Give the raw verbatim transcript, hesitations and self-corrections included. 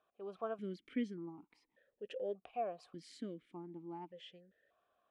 It was one of those prison locks, which old Paris was so fond of lavishing.